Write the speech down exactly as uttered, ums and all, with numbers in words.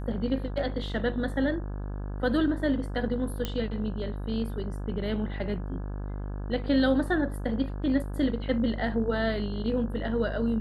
بتستهدفي فئة الشباب مثلا، فدول مثلا اللي بيستخدموا السوشيال ميديا، الفيس وانستجرام والحاجات دي. لكن لو مثلا هتستهدفي الناس اللي بتحب القهوة، اللي ليهم في القهوة قوي